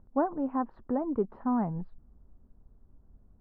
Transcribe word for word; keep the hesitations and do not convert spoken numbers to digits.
Won't we have splendid times?